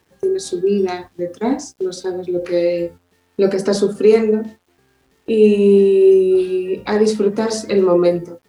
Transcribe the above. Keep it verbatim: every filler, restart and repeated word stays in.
tiene su vida detrás, no sabes lo que, lo que está sufriendo, y a disfrutar el momento.